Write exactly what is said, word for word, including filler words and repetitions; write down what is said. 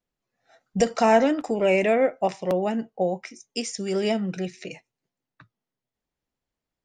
The current curator of Rowan Oak is William Griffith.